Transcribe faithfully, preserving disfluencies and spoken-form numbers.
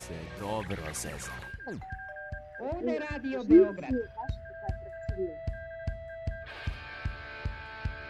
Se dobro zeza. Ovde Radio Beograd.